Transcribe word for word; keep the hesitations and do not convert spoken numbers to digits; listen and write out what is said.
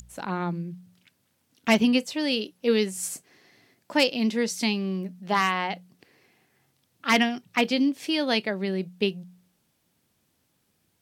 Um, I think it's really, it was quite interesting that I don't, I didn't feel like a really big